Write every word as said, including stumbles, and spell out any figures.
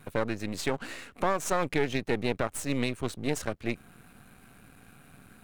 à faire des émissions pensant que j'étais bien parti, mais il faut bien se rappeler